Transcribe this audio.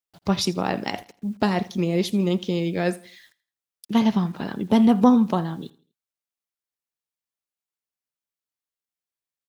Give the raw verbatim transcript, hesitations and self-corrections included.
pasival, mert bárkinél és mindenkinél igaz, vele van valami, benne van valami.